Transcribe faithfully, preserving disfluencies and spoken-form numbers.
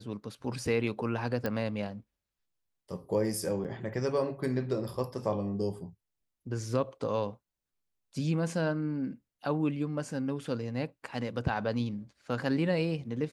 والباسبور ساري وكل حاجة تمام يعني. طب كويس أوي، احنا كده بقى ممكن نبدأ نخطط على النظافة. بالظبط اه. تيجي مثلا أول يوم مثلا نوصل هناك هنبقى تعبانين، فخلينا ايه نلف